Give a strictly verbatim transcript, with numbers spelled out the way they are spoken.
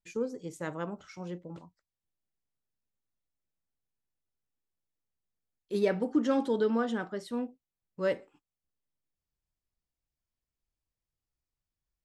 choses et ça a vraiment tout changé pour moi. Et il y a beaucoup de gens autour de moi, j'ai l'impression, ouais.